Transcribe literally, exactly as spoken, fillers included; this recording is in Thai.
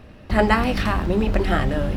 ทานได้ค่ะไม่มีปัญหาเลย